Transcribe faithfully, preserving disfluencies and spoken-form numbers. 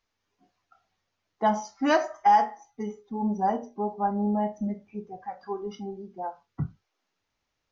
Das Fürsterzbistum Salzburg war niemals Mitglied der Katholischen Liga.